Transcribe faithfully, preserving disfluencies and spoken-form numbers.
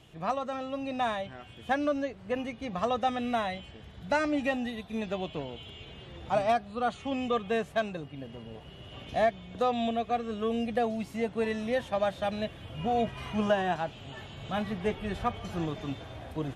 ভালো দামের লুঙ্গি নাই, স্যান্ডন গেঞ্জি কি ভালো দামের নাই? দামি গেঞ্জি কিনে দেবো তো, আর এক জোড়া সুন্দর দিয়ে স্যান্ডেল কিনে দেবো। একদম মনে করে যে লুঙ্গিটা উঁচিয়ে করে নিয়ে সবার সামনে বুক ফুলায় হাঁটবো, মানুষ দেখলে সব কিছু নতুন